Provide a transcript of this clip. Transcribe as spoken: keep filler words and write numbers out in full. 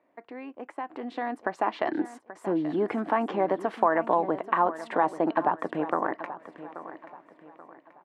Accept insurance for sessions, so you can find care that's affordable without stressing about the paperwork.